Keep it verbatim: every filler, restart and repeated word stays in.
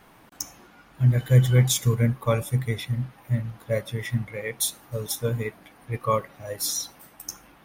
Undergraduate student qualification and graduation rates also hit record highs.